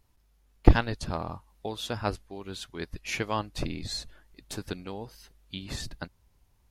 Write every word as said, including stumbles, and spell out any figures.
Kanitar also has borders with Cervantes to the north, east and south.